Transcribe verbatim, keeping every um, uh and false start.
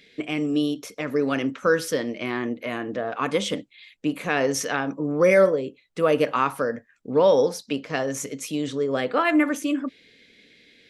and meet everyone in person and and uh, audition, because um, rarely do I get offered roles, because it's usually like, oh, I've never seen her